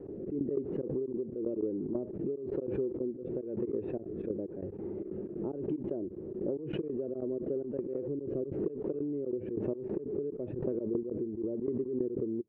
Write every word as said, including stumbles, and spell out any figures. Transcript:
তিনটা ইচ্ছা পূরণ করতে পারবেন মাত্র ছয়শো পঞ্চাশ টাকা থেকে সাতশো টাকায়। আর কি চান? অবশ্যই যারা আমার চ্যানেলটাকে এখনো সাবস্ক্রাইব করেননি অবশ্যই সাবস্ক্রাইব করে পাশে থাকা বেল বাটনটি বাজিয়ে দিবেন এরকম